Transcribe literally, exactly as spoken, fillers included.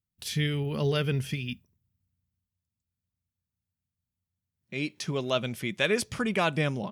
to eleven feet. eight to eleven feet. That is pretty goddamn long.